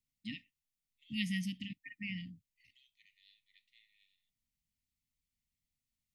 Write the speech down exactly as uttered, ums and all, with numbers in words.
¿ya? Pues es otra enfermedad.